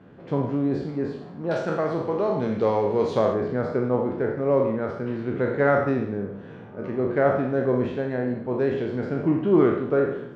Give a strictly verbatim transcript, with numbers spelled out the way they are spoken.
Chongju jest, jest miastem bardzo podobnym do Wrocławia, jest miastem nowych technologii, miastem niezwykle kreatywnym, tego kreatywnego myślenia i podejścia, jest miastem kultury. Tutaj